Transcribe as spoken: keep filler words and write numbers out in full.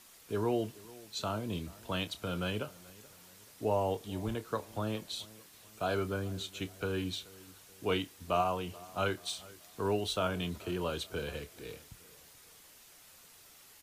They're all sown in plants per metre, while your winter crop plants, faba beans, chickpeas, wheat, barley, oats, are all sown in kilos per hectare.